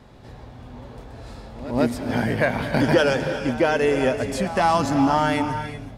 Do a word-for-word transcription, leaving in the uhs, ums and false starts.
Well, that's, uh, yeah. You've got a, you've got a, a two thousand nine